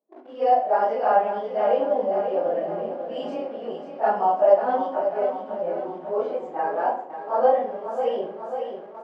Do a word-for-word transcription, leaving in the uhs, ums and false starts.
ರಾಜಕಾರಣಿ ನರೇಂದ್ರ ಮೋದಿ ಅವರನ್ನು ಬಿಜೆಪಿಯು ತಮ್ಮ ಪ್ರಧಾನಿ ಅಭ್ಯರ್ಥಿ ಎಂದು ಘೋಷಿಸಿದಾಗ ಅವರನ್ನು ಸೇಮ್